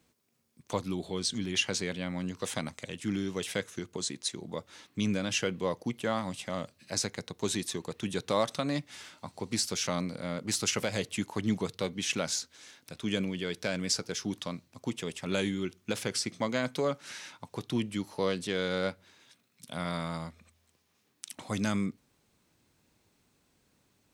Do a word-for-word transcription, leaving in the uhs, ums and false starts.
padlóhoz, üléshez érjen mondjuk a feneke egy ülő vagy fekvő pozícióba. Minden esetben a kutya, hogyha ezeket a pozíciókat tudja tartani, akkor biztosan, biztosra vehetjük, hogy nyugodtabb is lesz. Tehát ugyanúgy, hogy természetes úton a kutya, hogyha leül, lefekszik magától, akkor tudjuk, hogy, hogy nem